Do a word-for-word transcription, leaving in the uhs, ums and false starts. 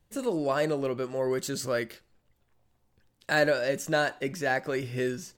to the line a little bit more, which is like, I don't, it's not exactly his